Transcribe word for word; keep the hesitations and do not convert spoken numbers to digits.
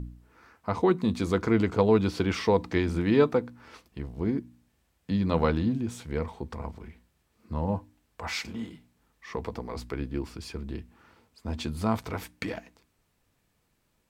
Охотники закрыли колодец решеткой из веток и, вы... и навалили сверху травы. — Но пошли, — шепотом распорядился Сергей. — Значит, завтра в пять.